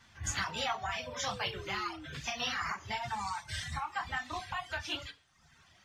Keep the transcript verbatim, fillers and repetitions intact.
สถานที่เอาไว้ให้คุณผู้ชมไปดูได้ใช่ไหมคะแน่นอนพร้อมกับนำรูปปั้นกระทิง